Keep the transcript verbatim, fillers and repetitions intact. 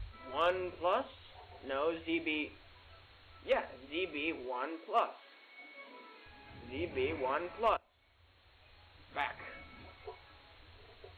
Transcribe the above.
one plus? No, Z B... Yeah, Z B one plus. Z B one plus. Back.